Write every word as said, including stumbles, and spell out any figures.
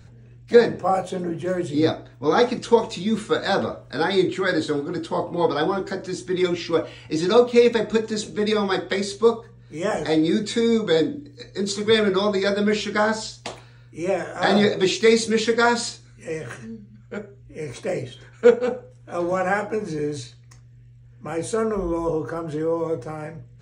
Good. Parts of New Jersey. Yeah. Well, I can talk to you forever, and I enjoy this, and we're going to talk more, but I want to cut this video short. Is it okay if I put this video on my Facebook? Yes. And YouTube and Instagram and all the other Mishigas? Yeah. Uh, and you, Verstehst Mishigas? Yeah. Verstehst. uh, what happens is, my son-in-law, who comes here all the time,